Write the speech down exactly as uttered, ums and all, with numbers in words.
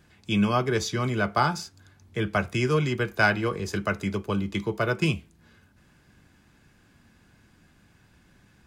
y no agresión y la paz, el Partido Libertario es el partido político para ti.